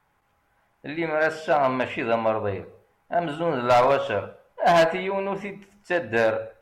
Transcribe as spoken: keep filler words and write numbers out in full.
Limer ass-a mačči d amerḍi, amzun d leɛwacer, ahat yiwen ur t-id-tettader.